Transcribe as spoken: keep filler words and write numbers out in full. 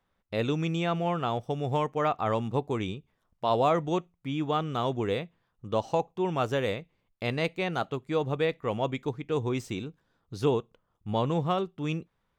এলুমিনিয়ামৰ নাওসমূহৰ পৰা আৰম্ভ কৰি পাৱাৰবোট পি ওৱান নাওবোৰে দশকটোৰ মাজেৰে এনেকে নাটকীয়ভাৱে ক্ৰমবিকশিত হৈছিল, য'ত মনোহাল টুইন